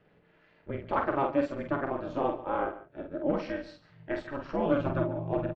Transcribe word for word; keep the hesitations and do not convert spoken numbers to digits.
We talk about this when we talk about the, zone, uh, the oceans as controllers of the, of the